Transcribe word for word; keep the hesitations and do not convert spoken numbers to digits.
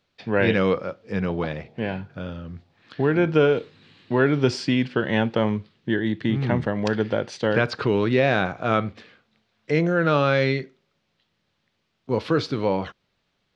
right? You know, uh, in a way. Yeah. Um, where did the where did the seed for Anthem, your E P, mm, come from? Where did that start? That's cool. Yeah. Um, Inger and I. Well, first of all,